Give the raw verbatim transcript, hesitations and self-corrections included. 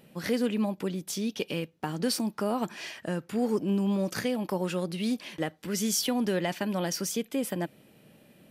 résolument politique et part de son corps pour nous montrer encore aujourd'hui la position de la femme dans la société. Ça n'a